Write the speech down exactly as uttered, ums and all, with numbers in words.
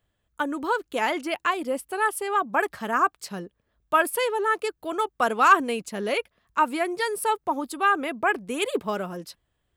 अनुभव कयल जे आइ रेस्तराँ सेवा बड़ खराब छल। परसैवलाकेँ कोनो परवाह नहि छलैक आ व्यंजन सब पहुँचबामे बड़ देरी भऽ रहल छल।